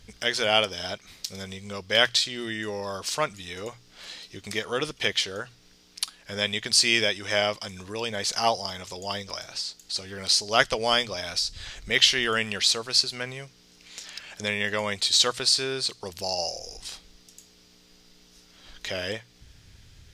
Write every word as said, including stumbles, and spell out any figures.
exit out of that, and then you can go back to your front view. You can get rid of the picture, and then you can see that you have a really nice outline of the wine glass. So you're going to select the wine glass, make sure you're in your Surfaces menu, and then you're going to Surfaces, Revolve. Okay.